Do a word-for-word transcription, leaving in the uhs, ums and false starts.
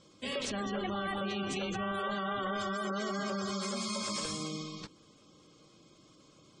चंद्रमा